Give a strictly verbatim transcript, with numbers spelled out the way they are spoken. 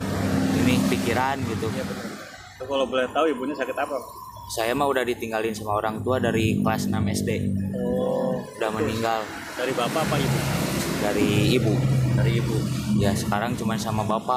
ini pikiran gitu. Iya benar. Kalau boleh tahu ibunya sakit apa? Saya mah udah ditinggalin sama orang tua dari kelas enam S D. Oh, udah terus meninggal. Dari bapak apa ibu? Dari ibu. Dari ibu. Ya sekarang cuma sama bapak.